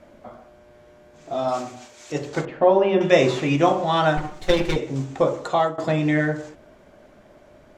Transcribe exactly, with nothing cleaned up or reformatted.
Um, it's petroleum based, so you don't want to take it and put carb cleaner